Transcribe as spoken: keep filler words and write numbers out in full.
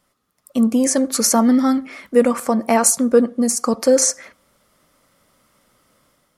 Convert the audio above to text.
In diesem Zusammenhang wird auch von ersten Bündnis Gottes